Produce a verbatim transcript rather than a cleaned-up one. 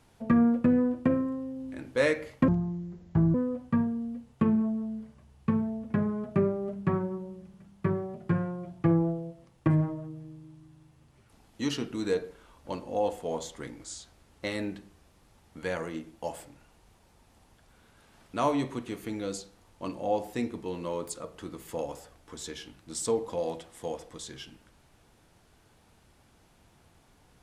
and back. You should do that on all four strings and very often. Now you put your fingers on all thinkable notes up to the fourth position, the so-called fourth position.